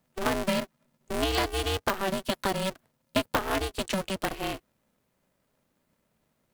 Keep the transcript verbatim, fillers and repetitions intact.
مندر نیلاگیری پہاڑی کے قریب ایک پہاڑی کی چوٹی پر ہے۔